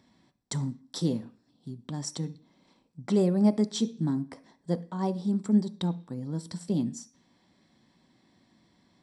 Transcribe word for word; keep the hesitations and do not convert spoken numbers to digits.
"Don't care," he blustered, glaring at the chipmunk that eyed him from the top rail of the fence.